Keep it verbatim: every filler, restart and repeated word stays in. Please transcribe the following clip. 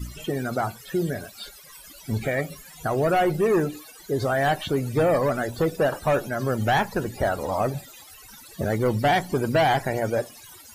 in about two minutes. Okay? Now what I do is I actually go and I take that part number and back to the catalog, and I go back to the back. I have that